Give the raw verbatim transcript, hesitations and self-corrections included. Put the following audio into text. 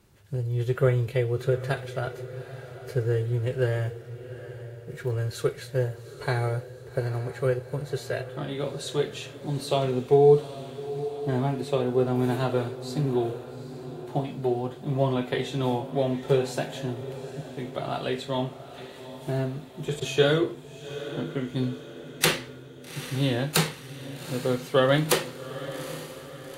And then use a graying cable to attach that to the unit there, which will then switch the power depending on which way the points are set. Right, you got the switch on the side of the board. Now I haven't decided whether I'm going to have a single point board in one location or one per section. I'll think about that later on. Um, just to show, hopefully we can, you can hear they're both throwing.